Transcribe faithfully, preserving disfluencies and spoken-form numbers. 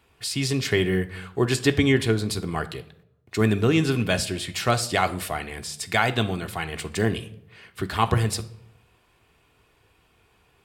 seasoned trader, or just dipping your toes into the market. Join the millions of investors who trust Yahoo Finance to guide them on their financial journey. For comprehensive